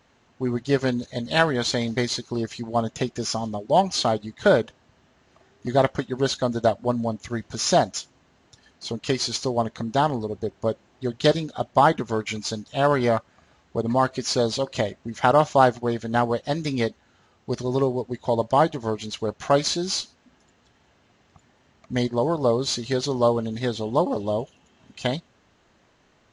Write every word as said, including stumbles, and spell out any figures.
we were given an area saying basically if you want to take this on the long side, you could. You got to put your risk under that one hundred thirteen percent. So in case you still want to come down a little bit, but you're getting a buy divergence, an area where the market says, okay, we've had our five wave and now we're ending it with a little what we call a buy divergence where prices made lower lows. So here's a low and then here's a lower low, okay?